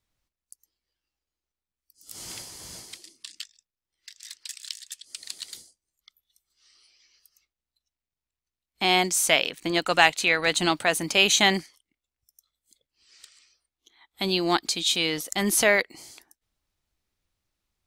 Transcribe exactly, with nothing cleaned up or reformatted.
And save. Then you'll go back to your original presentation and you want to choose Insert,